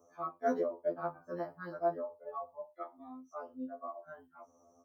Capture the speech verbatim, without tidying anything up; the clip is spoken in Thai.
ครับก็เดี๋ยวไปตามนักแสดงให้แล้วก็เดี๋ยวไปเอาของกลับมาใส่ในกระเป๋าให้ครับ